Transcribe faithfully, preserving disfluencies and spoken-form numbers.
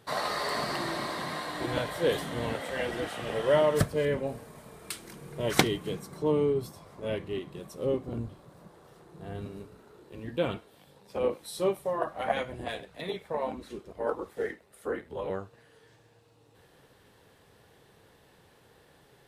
And that's it. You want to transition to the router table. That gate gets closed, that gate gets opened, and, and you're done. So, so far I haven't had any problems with the Harbor Freight, freight blower.